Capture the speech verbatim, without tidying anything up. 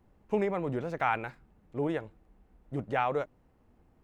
พรุ่งนี้มันหมดหยุดราชการนะรู้ยังหยุดยาวด้วย